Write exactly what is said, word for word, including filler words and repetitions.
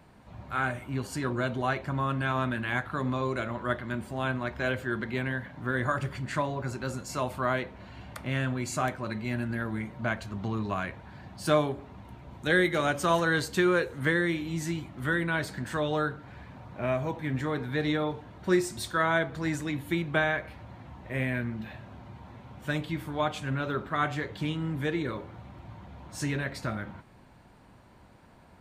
I, you'll see a red light come on now. I'm in acro mode. I don't recommend flying like that if you're a beginner. Very hard to control because it doesn't self-right. And we cycle it again, and there we back to the blue light. So there you go. That's all there is to it. Very easy, very nice controller. Uh, hope you enjoyed the video. Please subscribe. Please leave feedback. And thank you for watching another Project King video. See you next time.